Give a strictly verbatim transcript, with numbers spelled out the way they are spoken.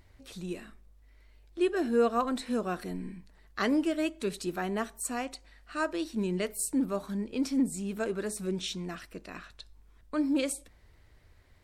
Clear. Liebe Hörer und Hörerinnen, angeregt durch die Weihnachtszeit habe ich in den letzten Wochen intensiver über das Wünschen nachgedacht. Und mir ist